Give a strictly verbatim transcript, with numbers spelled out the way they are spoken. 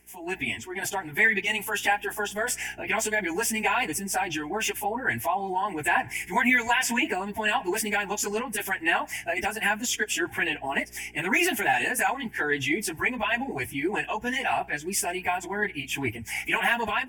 Philippians. We're going to start in the very beginning, first chapter, first verse. Uh, you can also grab your listening guide that's inside your worship folder and follow along with that. If you weren't here last week, uh, let me point out the listening guide looks a little different now. Uh, it doesn't have the scripture printed on it. And the reason for that is I would encourage you to bring a Bible with you and open it up as we study God's Word each week. And if you don't have a Bible,